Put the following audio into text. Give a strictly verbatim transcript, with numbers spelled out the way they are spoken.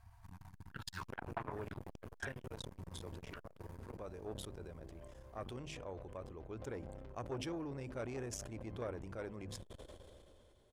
Proba de opt sute de metri. Atunci a ocupat locul trei, apogeul unei cariere sclipitoare din care nu lipsea